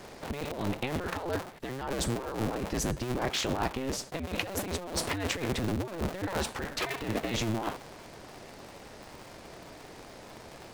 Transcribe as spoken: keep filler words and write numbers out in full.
male and amber color, they're not as worm-like as the D-wax shellac is, and because these moles penetrate into the wood, they're not as protective as you want.